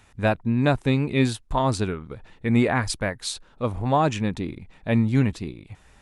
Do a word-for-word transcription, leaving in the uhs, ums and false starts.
that nothing is positive in the aspects of homogeneity and unity.